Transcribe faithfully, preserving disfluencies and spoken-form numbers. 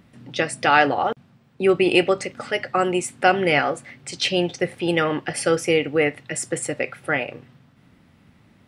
just dialogue. You'll be able to click on these thumbnails to change the phenome associated with a specific frame.